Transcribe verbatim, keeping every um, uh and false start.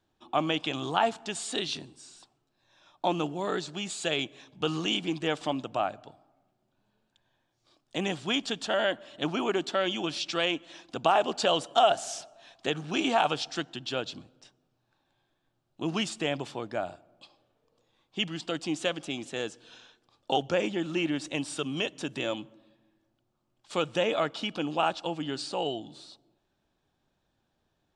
are making life decisions on the words we say, believing they're from the Bible. And if we to turn, and we were to turn you astray, the Bible tells us that we have a stricter judgment when we stand before God. Hebrews thirteen seventeen says, obey your leaders and submit to them, for they are keeping watch over your souls